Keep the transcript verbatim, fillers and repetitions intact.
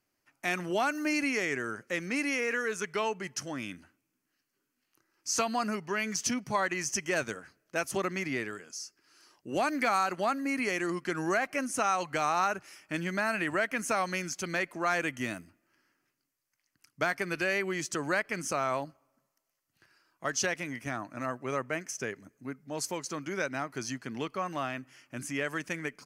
And one mediator. A mediator is a go-between. Someone who brings two parties together. That's what a mediator is. One God, one mediator who can reconcile God and humanity. Reconcile means to make right again. Back in the day, we used to reconcile our checking account and our, with our bank statement. We, most folks don't do that now because you can look online and see everything that